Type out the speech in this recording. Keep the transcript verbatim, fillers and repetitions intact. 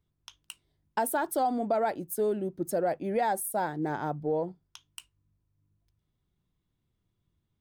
Asatọ mụbara itoolu pụtara iri asaa na abụọ.